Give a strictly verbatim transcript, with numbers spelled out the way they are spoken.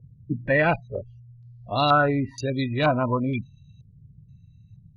y pedazos. ¡Ay, sevillana bonita!